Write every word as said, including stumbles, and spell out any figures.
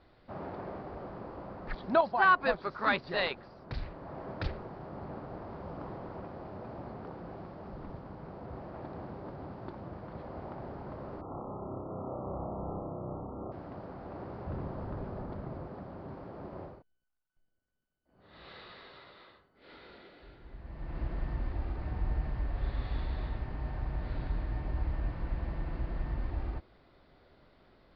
Nobody Stop it, for Christ's sakes!